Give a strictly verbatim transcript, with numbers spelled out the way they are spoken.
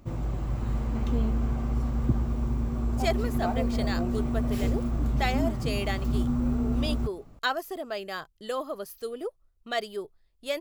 చర్మ సంరక్షణ ఉత్పత్తులను తయారు చేయడానికి మీకు అవసరమైన లోహ వస్తువులు మరియు